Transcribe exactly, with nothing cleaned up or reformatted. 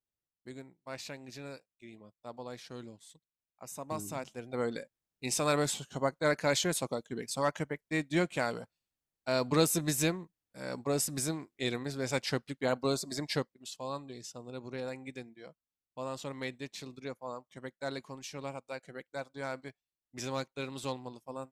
Bir gün başlangıcına gireyim hatta. Bu olay şöyle olsun. Ha, sabah Hı. saatlerinde böyle insanlar böyle so- köpeklere karşı ve sokak köpek. Sokak köpekleri diyor ki abi "E, burası bizim e, burası bizim yerimiz. Mesela çöplük bir yer. Burası bizim çöplüğümüz falan diyor insanlara. Buradan gidin diyor. Falan sonra medya çıldırıyor falan. Köpeklerle konuşuyorlar. Hatta köpekler diyor abi bizim haklarımız olmalı falan.